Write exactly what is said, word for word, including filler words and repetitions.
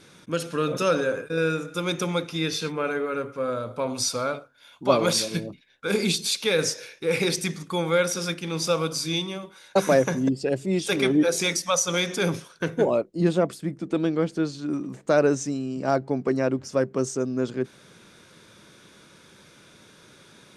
Mas pronto, olha, eh, também estão-me aqui a chamar agora para para almoçar. Pá, Vai lá, mas vai lá. isto esquece, este tipo de conversas aqui num sabadozinho, Ah pá, é fixe, é isto fixe, é que meu. é assim é que se passa bem o tempo. Claro, e eu já percebi que tu também gostas de estar assim a acompanhar o que se vai passando nas redes